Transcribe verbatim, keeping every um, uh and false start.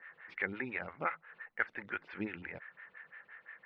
ska leva efter Guds vilja.